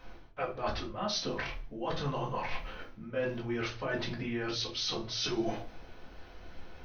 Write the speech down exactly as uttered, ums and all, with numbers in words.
A battle master? What an honor. Men, we're fighting the heirs of Sun Tzu.